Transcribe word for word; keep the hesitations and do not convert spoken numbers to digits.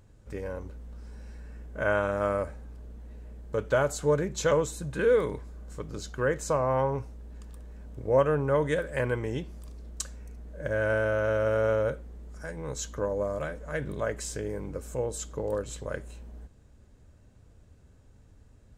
at the end. Uh, but that's what he chose to do for this great song, Water No Get Enemy. Uh, I'm gonna scroll out. I, I like seeing the full scores, like